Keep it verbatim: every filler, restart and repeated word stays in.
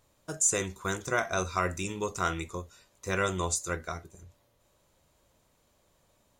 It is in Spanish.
Se encuentra el Jardín Botánico Terra Nostra Garden.